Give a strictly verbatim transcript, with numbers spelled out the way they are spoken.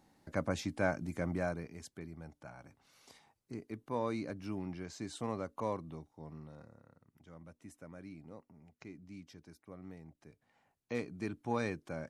la capacità di cambiare e sperimentare. E, e poi aggiunge: se sono d'accordo con uh, Giovan Battista Marino, che dice testualmente: è del poeta